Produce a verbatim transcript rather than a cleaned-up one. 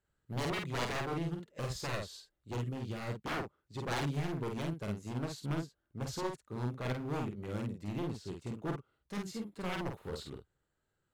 مےٚ لوٚگ یاداوری ہُند احساس ییٚلہِ مےٚ یاد پیوٚو زِ واریاہن ؤرۍیَن تنظیمس منز مےٚ سۭتۍ کٲم کرن وٲلۍ میٲنۍ دیٖرینہِ سٲتھیٚن کوٚر تنظیٖم ترٛاونُک فٲصلہٕ۔